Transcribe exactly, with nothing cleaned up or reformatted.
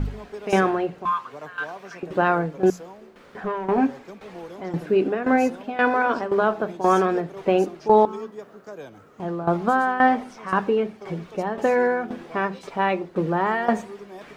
family flowers in the home. And Sweet Memories camera. I love the font on this thankful. I love us. Happiest together. Hashtag blessed.